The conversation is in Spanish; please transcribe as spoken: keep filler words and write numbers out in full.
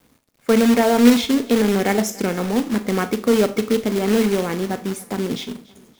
Fue nombrado Amici en honor al astrónomo, matemático y óptico italiano Giovanni Battista Amici.